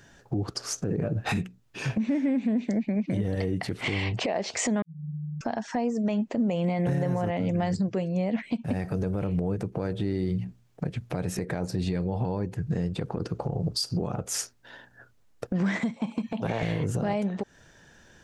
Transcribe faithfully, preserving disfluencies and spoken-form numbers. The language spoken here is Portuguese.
curtos, tá ligado? E aí, tipo... Que eu acho que se não faz bem também, né? Não é, demorar exatamente. demais no banheiro. É, quando demora muito pode, pode parecer casos de hemorroida, né? De acordo com os boatos. É, exato. Vai,